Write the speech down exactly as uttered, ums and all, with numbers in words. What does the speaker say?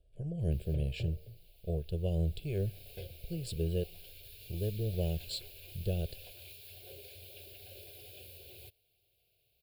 For more information, or to volunteer, please visit LibriVox dot